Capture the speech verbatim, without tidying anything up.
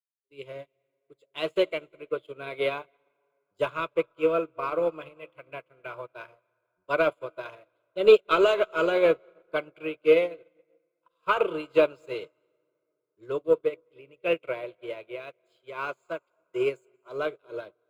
है, कुछ ऐसे कंट्री को चुना गया जहाँ पे केवल बारह महीने ठंडा ठंडा होता है, बर्फ होता है। यानी अलग अलग कंट्री के हर रीजन से लोगों पे क्लिनिकल ट्रायल किया गया, छियासठ देश अलग अलग